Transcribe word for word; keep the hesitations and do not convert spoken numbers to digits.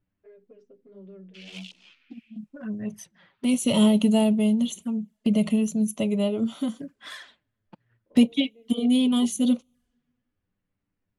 Bir fırsatın olurdu ya. Evet. Neyse eğer gider beğenirsem bir de Christmas'ta giderim. Peki Olur, dini inançları